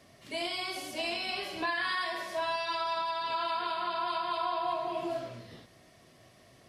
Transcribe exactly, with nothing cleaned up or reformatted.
This is my song.